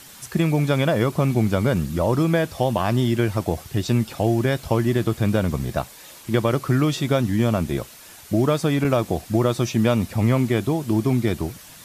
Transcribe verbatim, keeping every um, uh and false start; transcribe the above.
스크린 공장이나 에어컨 공장은 여름에 더 많이 일을 하고 대신 겨울에 덜 일해도 된다는 겁니다. 이게 바로 근로시간 유연화인데요. 몰아서 일을 하고 몰아서 쉬면 경영계도 노동계도